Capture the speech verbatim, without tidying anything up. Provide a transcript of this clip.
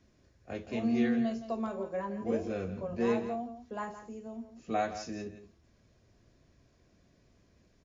I came un here estómago grande, with a colgado, big, flácido, flaccid